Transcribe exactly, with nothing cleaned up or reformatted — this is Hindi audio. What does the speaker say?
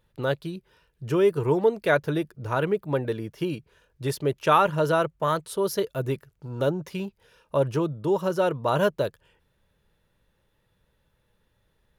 स्थापना की, जो एक रोमन कैथोलिक धार्मिक मण्डली थी जिसमें चार हजार पाँच सौ से अधिक नन थीं और जो दो हजार बारह तक